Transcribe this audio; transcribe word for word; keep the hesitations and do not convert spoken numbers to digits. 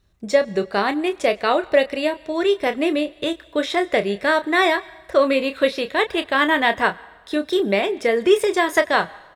जब दुकान ने चेकआउट प्रक्रिया पूरी करने में एक कुशल तरीका अपनाया तो मेरी खुशी का ठिकाना न था, क्योंकि मैं जल्दी से जा सका।